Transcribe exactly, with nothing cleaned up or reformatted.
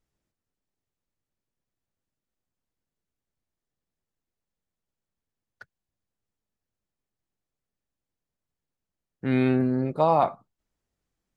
อืมก็